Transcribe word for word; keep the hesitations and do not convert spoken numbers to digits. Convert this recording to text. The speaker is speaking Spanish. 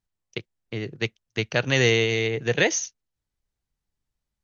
de, eh, de- de carne de, de res.